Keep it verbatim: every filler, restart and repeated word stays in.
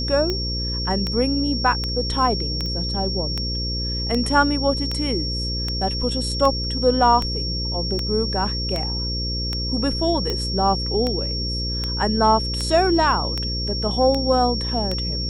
Go and bring me back the tidings that I want, and tell me what it is that put a stop to the laughing of the Gruagach Gaire, who before this laughed always, and laughed so loud that the whole world heard him.